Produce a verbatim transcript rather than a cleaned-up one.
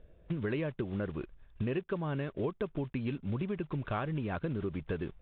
விளையாட்டு உணர்வு நெருக்கமான ஓட்டப் போட்டியில் முடிவெடுக்கும் காரணியாக நிரூபித்தது.